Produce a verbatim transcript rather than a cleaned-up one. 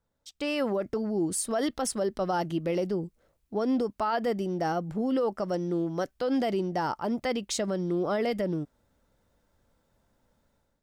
ಅಷ್ಟೇ ವಟುವು ಸ್ವಲ್ಪ ಸ್ವಲ್ಪವಾಗಿ ಬೆಳೆದು ಒಂದು ಪಾದದಿಂದ ಭೂಲೋಕವನ್ನೂ ಮತ್ತೊಂದರಿಂದ ಅಂತರಿಕ್ಷವನ್ನೂ ಅಳೆದನು.